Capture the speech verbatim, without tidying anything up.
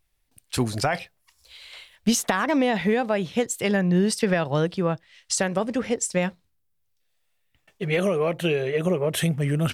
Tusind tak. Vi starter med at høre, hvor I helst eller nødigst vil være rådgiver. Søren, hvor vil du helst være? Jamen, jeg kunne da godt, jeg kunne da godt tænke mig